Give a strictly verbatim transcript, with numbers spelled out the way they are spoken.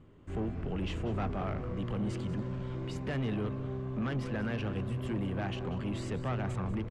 faux pour les chevaux vapeur des premiers skidoo. Puis cette année-là, même si la neige aurait dû tuer les vaches, qu'on réussissait pas à rassembler